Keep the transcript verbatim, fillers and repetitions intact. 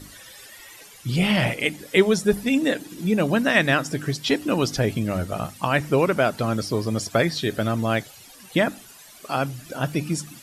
Yeah, it it was the thing that, you know, when they announced that Chris Chibnall was taking over, I thought about Dinosaurs on a Spaceship, and I'm like, yep, I, I think he's